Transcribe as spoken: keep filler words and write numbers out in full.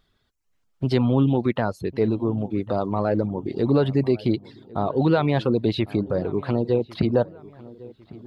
যে মূল মুভিটা আছে, তেলুগু মুভি বা মালায়ালাম মুভি, এগুলো যদি দেখি, আহ ওগুলো আমি আসলে বেশি ফিল পাই আর কি। ওখানে যে থ্রিলার